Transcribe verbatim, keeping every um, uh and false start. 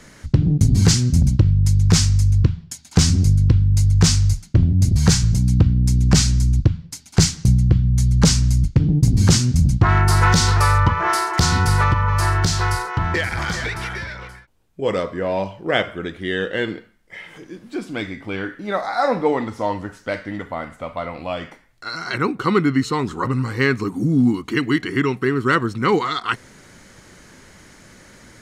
What up, y'all? Rap Critic here, and just to make it clear, you know, I don't go into songs expecting to find stuff I don't like. I don't come into these songs rubbing my hands like, ooh, I can't wait to hate on famous rappers. No, I... I...